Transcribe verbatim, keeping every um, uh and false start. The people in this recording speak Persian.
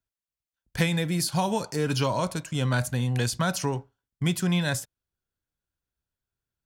پینویس ها و ارجاعات توی متن این قسمت رو میتونین از